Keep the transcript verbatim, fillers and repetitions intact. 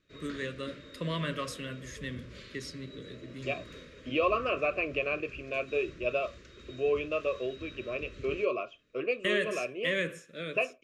ya da tamamen rasyonel düşünemiyor. Kesinlikle öyle değil. Ya, iyi olanlar zaten genelde filmlerde ya da bu oyunda da olduğu gibi hani ölüyorlar. Ölmek zorundalar. Evet, Niye? Evet, evet. Sen